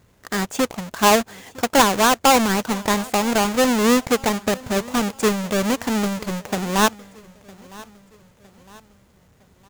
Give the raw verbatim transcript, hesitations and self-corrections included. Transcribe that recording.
อาชีพของเขาเขากล่าวว่าเป้าหมายของการฟ้องร้องเรื่องนี้คือการเปิดเผยความจริงโดยไม่คำนึงถึงผลลัพธ์